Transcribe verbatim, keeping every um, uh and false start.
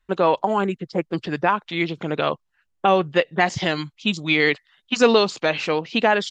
to go, oh, I need to take them to the doctor. You're just going to go, oh, th that's him. He's weird. He's a little special. He got his